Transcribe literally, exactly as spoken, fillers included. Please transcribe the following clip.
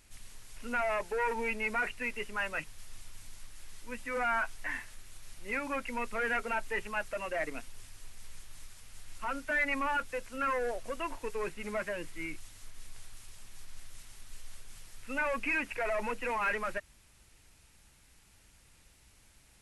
綱は棒杭に巻きついてしまいました。牛は身動きも取れなくなってしまったのであります。反対に回って綱をほどくことを知りませんし、綱を切る力はもちろんありません。